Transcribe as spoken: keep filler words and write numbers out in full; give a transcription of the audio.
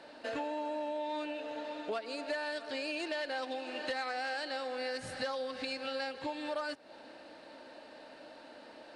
وإذا قيل لهم تعالوا يستغفر لكم رسول